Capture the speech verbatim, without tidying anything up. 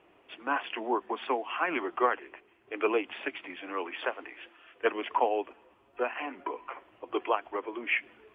His masterwork was so highly regarded in the late sixties and early seventies that it was called the Handbook of the Black Revolution.